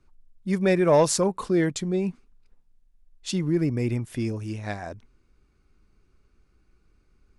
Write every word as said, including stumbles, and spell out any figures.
You've made it all so clear to me." She really made him feel he had.